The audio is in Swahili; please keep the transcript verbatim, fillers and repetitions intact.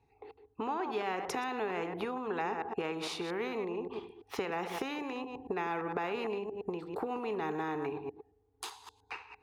moja ya tano ya jumla ya ishirini, thelathini na arobaini ni kumi na nane.